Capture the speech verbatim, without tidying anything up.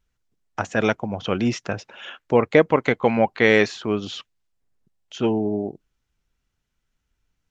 hacerla como solistas. ¿Por qué? Porque como que sus, su,